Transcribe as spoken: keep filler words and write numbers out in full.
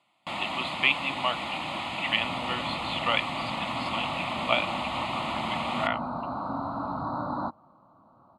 It was faintly marked with transverse stripes and slightly flattened, perfect round.